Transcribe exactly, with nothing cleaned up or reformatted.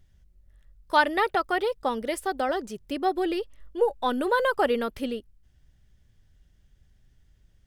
କର୍ଣ୍ଣାଟକରେ କଂଗ୍ରେସ ଦଳ ଜିତିବ ବୋଲି ମୁଁ ଅନୁମାନ କରି ନଥିଲି।